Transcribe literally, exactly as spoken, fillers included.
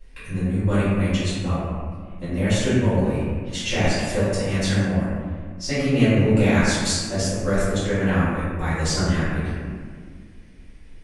and the new bunny branches above. And there stood Mowgli, his chest filled to answer more, sinking in little gasps as the breath was driven out by this unhappy